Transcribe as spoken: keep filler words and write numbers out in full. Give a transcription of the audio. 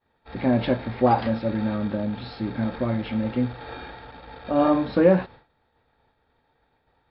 to kind of check for flatness every now and then, just see what kind of progress you're making. Um, so yeah.